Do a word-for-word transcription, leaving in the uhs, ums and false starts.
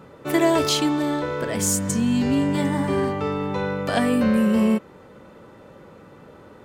Трачено, прости меня, пойми.